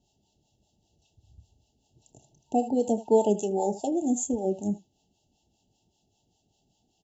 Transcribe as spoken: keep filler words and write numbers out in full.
Погода в городе Волхове на сегодня.